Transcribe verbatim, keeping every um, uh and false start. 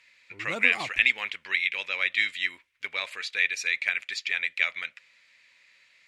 programs for anyone to breed, although I do view the welfare state as a kind of dysgenic government